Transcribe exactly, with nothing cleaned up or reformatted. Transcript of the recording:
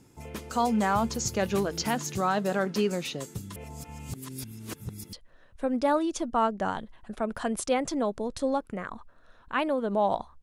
Call now to schedule a test drive at our dealership. From Delhi to Baghdad and from Constantinople to Lucknow, I know them all.